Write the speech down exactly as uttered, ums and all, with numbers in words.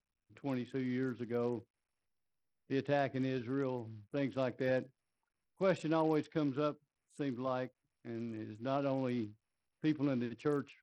twenty-two years ago, the attack in Israel, things like that. Question always comes up, seems like, and it's not only people in the church